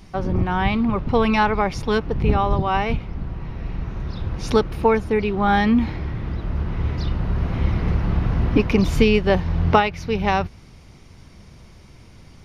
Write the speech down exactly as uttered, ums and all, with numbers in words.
two thousand nine. We're pulling out of our slip at the Alawai. Slip four thirty-one. You can see the bikes we have.